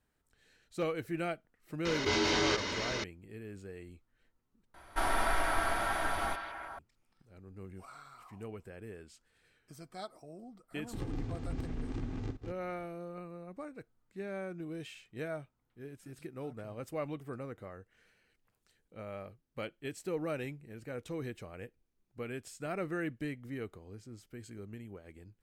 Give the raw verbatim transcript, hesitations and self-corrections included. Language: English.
So if you're not familiar with car driving, it is a... I don't know if you, wow. if you know what that is. Is it that old? I it's, remember when you bought that thing. Uh, I bought it, a, yeah, newish. Yeah, it's it's getting old okay. now. That's why I'm looking for another car. Uh, but it's still running, and it's got a tow hitch on it. But it's not a very big vehicle. This is basically a mini wagon.